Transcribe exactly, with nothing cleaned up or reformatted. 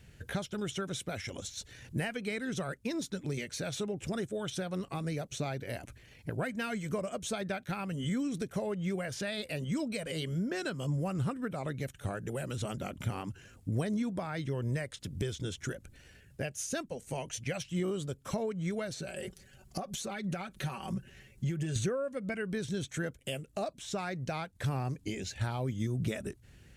Customer service specialists. Navigators are instantly accessible twenty-four seven on the Upside app. And right now, you go to upside dot com and use the code U S A, and you'll get a minimum one hundred dollars gift card to amazon dot com when you buy your next business trip. That's simple, folks. Just use the code U S A, upside dot com. You deserve a better business trip, and upside dot com is how you get it.